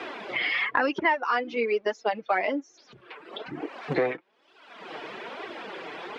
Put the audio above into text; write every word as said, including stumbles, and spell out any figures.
And we can have Andre read this one for us. Okay.